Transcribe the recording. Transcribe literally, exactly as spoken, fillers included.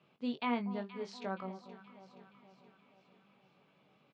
The end of the struggle.